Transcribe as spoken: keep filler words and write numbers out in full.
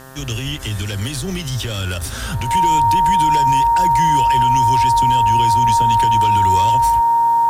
et de la maison médicale. Depuis le début de l'année, Agur est le nouveau gestionnaire du réseau du syndicat du Val-de-Loire.